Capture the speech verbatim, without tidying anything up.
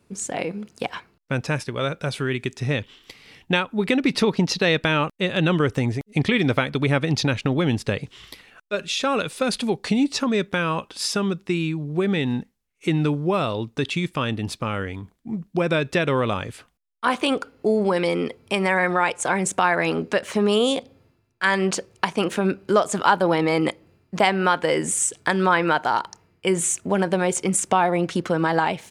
So, yeah. Fantastic. Well, that, that's really good to hear. Now, we're going to be talking today about a number of things, including the fact that we have International Women's Day. But Charlotte, first of all, can you tell me about some of the women in the world that you find inspiring, whether dead or alive? I think all women in their own rights are inspiring. But for me, and I think for lots of other women, their mothers and my mother is one of the most inspiring people in my life.